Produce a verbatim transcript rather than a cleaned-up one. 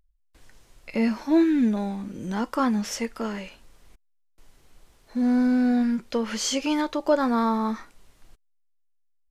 絵本の中の世界。ほーんと不思議なとこだな。